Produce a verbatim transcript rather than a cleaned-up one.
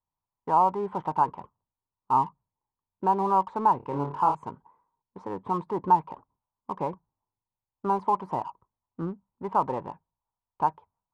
Ja, det är ju första tanken. Ja. Men hon har också märken runt halsen. Det ser ut som strypmärken. Okej. Okay. Men svårt att säga. Mm, vi förbereder. Tack.